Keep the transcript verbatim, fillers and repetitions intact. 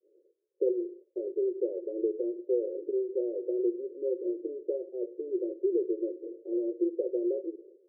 comme en tout cas dans le transport, en tout cas dans le business, en tout cas à tout, dans tous les domaines. Alors en tout cas dans la vie